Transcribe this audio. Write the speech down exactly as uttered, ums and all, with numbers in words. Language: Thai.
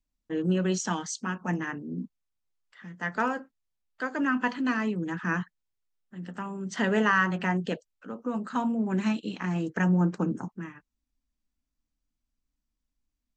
หรือมี resource มากกว่านั้นค่ะแต่ก็ก็กำลังพัฒนาอยู่นะคะมันก็ต้องใช้เวลาในการเก็บรวบรวมข้อมูลให้ เอ ไอ ประมวลผลออกมา